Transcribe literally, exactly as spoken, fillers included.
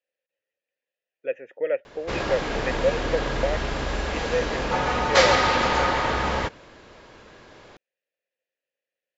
Las escuelas públicas de Golden Park sirven el municipio.